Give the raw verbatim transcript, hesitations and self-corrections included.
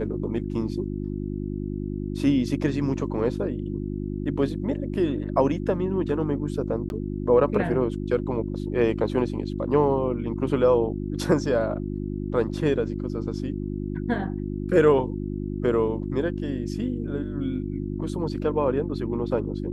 en los dos mil quince. Sí, sí crecí mucho con esa y, y pues mira que ahorita mismo ya no me gusta tanto. Ahora prefiero Claro. escuchar como pas- eh, canciones en español, incluso le he dado chance a rancheras y cosas así. Pero, pero mira que sí, el, el gusto musical va variando según los años, ¿eh?